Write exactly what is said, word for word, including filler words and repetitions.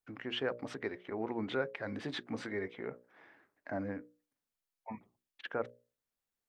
Çünkü şey yapması gerekiyor. Vurulunca kendisi çıkması gerekiyor. Yani onu çıkart